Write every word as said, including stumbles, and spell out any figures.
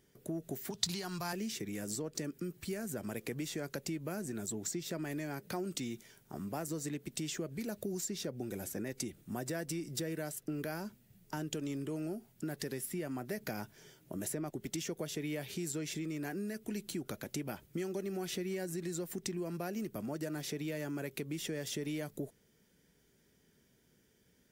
kufutilia mbali sheria zote mpya za marekebisho ya katiba zinazohusisha maeneo ya kaunti ambazo zilipitishwa bila kuhusisha bunge la seneti. Majaji Jairus Nga, Anthony Ndungu na Teresia Madheka wamesema kupitishwa kwa sheria hizo ishirini na nne kulikiuka katiba. Miongoni mwa sheria zilizofutiliwa mbali ni pamoja na sheria ya marekebisho ya sheria ku